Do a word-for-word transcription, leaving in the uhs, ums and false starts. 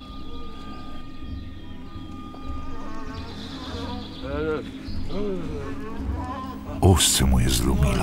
Ось це моє зрозуміло.